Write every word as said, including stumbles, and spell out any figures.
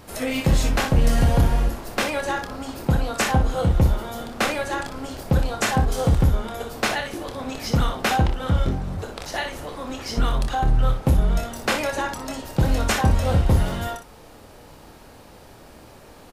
Three, cause she popular. Money on top of me, money on top of her. Money on top of me, money on top of her. Shawty fuck on me cause you know I'm popular. Shawty fuck on me cause you know I'm popular. Money on top of me, money on top of her.